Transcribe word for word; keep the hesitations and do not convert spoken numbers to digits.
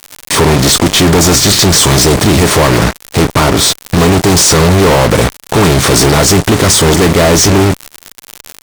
Foram discutidas as distinções entre reforma, reparos, manutenção e obra, com ênfase nas implicações legais e no